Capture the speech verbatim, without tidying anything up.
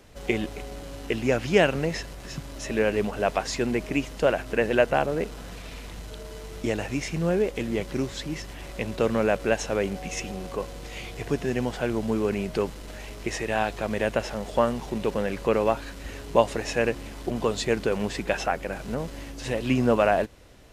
El, el día viernes celebraremos la Pasión de Cristo a las tres de la tarde y a las diecinueve el Via Crucis en torno a la Plaza veinticinco. Después tendremos algo muy bonito, que será Camerata San Juan junto con el Coro Bach, va a ofrecer un concierto de música sacra, ¿no? Entonces es lindo para